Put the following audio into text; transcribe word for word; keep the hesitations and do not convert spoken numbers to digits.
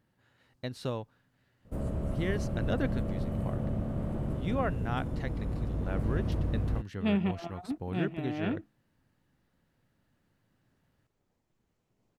And so here's another confusing part. You are not technically leveraged in terms of your mm-hmm. emotional exposure mm-hmm. because you're